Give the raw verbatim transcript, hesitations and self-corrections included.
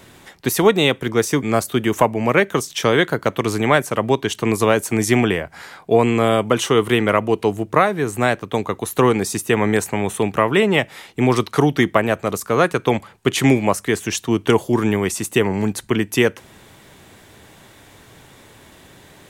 то сегодня я пригласил на студию Fabuma Records человека, который занимается работой, что называется, на земле. Он большое время работал в управе, знает о том, как устроена система местного самоуправления и может круто и понятно рассказать о том, почему в Москве существует трехуровневая система муниципалитет,